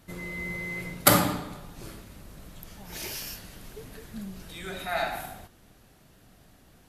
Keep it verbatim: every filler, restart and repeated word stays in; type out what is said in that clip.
Do you have